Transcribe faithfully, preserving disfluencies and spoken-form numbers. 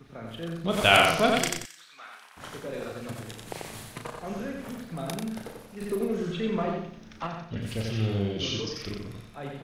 francese. Boa tarde. Andrei Guzman este unul dintre cei mai activi.